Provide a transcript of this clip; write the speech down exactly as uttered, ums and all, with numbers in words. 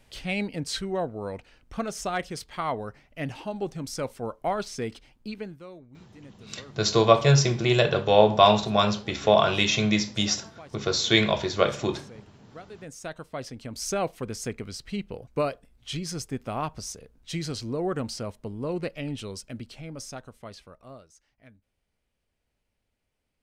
came into our world, put aside his power, and humbled himself for our sake, even though we didn't deserve it. The Slovakian simply let the ball bounce once before unleashing this beast with a swing of his right foot, rather than sacrificing himself for the sake of his people. But Jesus did the opposite. Jesus lowered himself below the angels and became a sacrifice for us. And